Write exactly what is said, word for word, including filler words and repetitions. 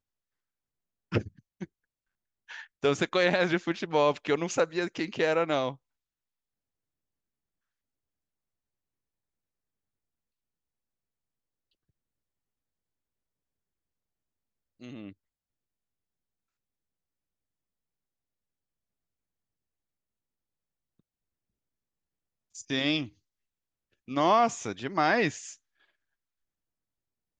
Então você conhece de futebol, porque eu não sabia quem que era, não. Uhum. Sim. Nossa, demais.